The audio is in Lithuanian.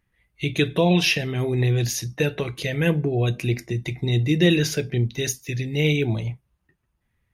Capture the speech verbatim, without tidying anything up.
Iki tol šiame universiteto kieme buvo atlikti tik nedidelės apimties tyrinėjimai.